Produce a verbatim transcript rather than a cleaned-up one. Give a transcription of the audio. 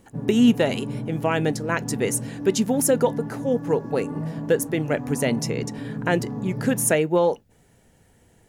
be they environmental activists. But you've also got the corporate wing that's been represented. And you could say, well,